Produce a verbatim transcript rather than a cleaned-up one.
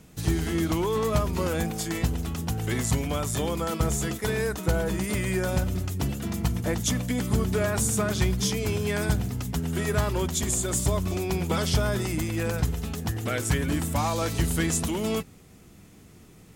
Que virou amante, fez uma zona na secretaria. É típico dessa gentinha virar notícia só com baixaria. Mas ele fala que fez tudo